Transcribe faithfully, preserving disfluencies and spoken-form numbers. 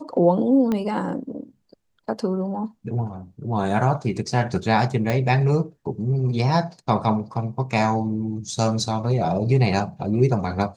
uống với cả các thứ đúng không? Đúng rồi, đúng rồi, ở đó thì thực ra thực ra ở trên đấy bán nước cũng giá không không không có cao sơn so với ở dưới này đâu, ở dưới đồng bằng đâu.